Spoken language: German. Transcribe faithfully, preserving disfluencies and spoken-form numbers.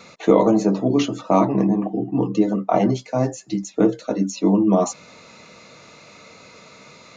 Für organisatorische Fragen in den Gruppen und deren Einigkeit sind die Zwölf Traditionen maßgeblich.